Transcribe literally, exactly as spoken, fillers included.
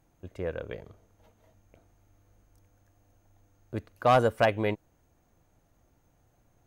will tear away. Which cause a fragment